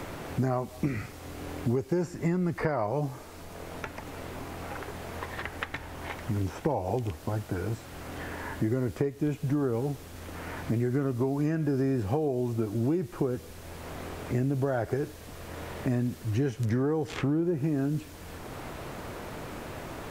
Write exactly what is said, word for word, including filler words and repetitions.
Now, with this in the cowl installed like this, you're going to take this drill and you're going to go into these holes that we put in the bracket and just drill through the hinge